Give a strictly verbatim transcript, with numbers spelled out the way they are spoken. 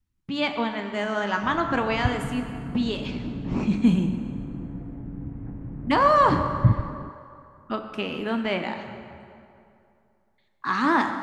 pie o en el dedo de la mano, pero voy a decir pie. ¡No! Ok, ¿dónde era? Ah,